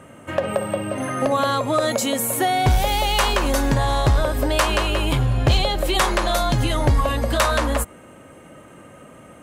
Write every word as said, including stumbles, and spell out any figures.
Why would you say you love me if you know you weren't gonna